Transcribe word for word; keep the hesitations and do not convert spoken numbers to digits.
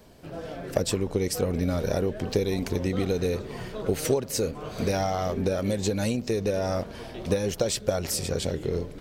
Face lucruri extraordinare, are o putere incredibilă, de o forță de a, de a merge înainte, de a, de a ajuta și pe alții, așa că